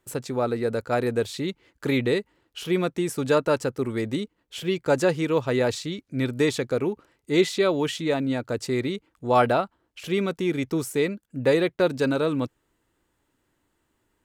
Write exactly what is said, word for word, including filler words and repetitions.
ಸಚಿವಾಲಯದ ಕಾರ್ಯದರ್ಶಿ, ಕ್ರೀಡೆ, ಶ್ರೀಮತಿ ಸುಜಾತಾ ಚತುರ್ವೇದಿ, ಶ್ರೀ ಕಜಹಿರೊ ಹಯಾಶಿ, ನಿರ್ದೇಶಕರು, ಏಷ್ಯಾ ಓಷಿಯಾನಿಯಾ ಕಛೇರಿ, ವಾಡಾ, ಶ್ರೀಮತಿ ರಿತು ಸೇನ್, ಡೈರೆಕ್ಟರ್ ಜನರಲ್ ಮತ್ತು